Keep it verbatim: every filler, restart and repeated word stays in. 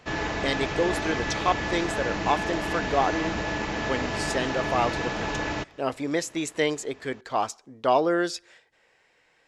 and it goes through the top things that are often forgotten when you send a file to the printer. Now, if you miss these things, it could cost dollars.